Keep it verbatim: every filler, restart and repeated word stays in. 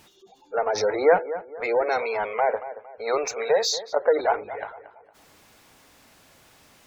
La majoria viuen a Myanmar i uns milers a Tailàndia.